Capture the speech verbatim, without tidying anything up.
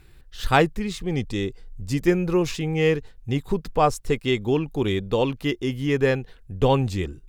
সাঁইত্রিশ মিনিটে জিতেন্দ্র সিংয়ের নিখুঁত পাস থেকে গোল করে দলকে এগিয়ে দেন ডনজেল